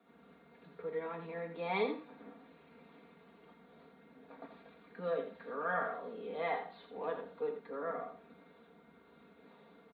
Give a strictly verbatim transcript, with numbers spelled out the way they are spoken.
Put it on here again. Good girl, yes, what a good girl.